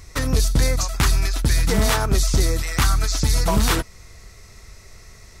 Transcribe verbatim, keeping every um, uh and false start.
In this bitch, yeah, I'm the shit.